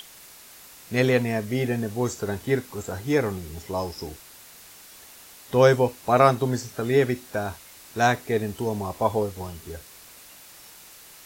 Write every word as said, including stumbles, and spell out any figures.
Neljännen ja viidennen vuosisadan kirkkoisa Hieronymus lausuu: toivo parantumisesta lievittää lääkkeiden tuomaa pahoinvointia.